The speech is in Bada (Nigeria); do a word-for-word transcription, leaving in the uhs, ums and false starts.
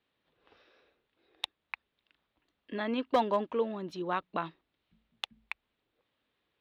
Nani kpongong klung onji wakpa.